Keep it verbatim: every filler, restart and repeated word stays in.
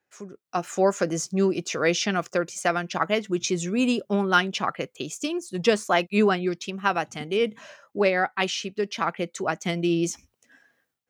for, uh, for for this new iteration of thirty-seven Chocolates, which is really online chocolate tastings, so just like you and your team have attended, where I ship the chocolate to attendees